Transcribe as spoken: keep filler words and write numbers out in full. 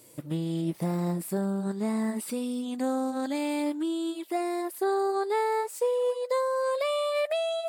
Mi fa sol la si do le mi fa sol la si do le mi